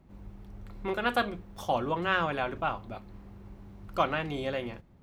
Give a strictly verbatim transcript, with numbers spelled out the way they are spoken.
มันก็น่าจะขอล่วงหน้าไว้แล้วหรือเปล่าแบบก่อนหน้านี้อะไรเงี้ย